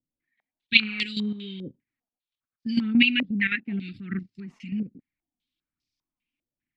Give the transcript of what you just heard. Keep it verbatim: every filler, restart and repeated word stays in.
Pero no me imaginaba que a lo mejor, pues, sí.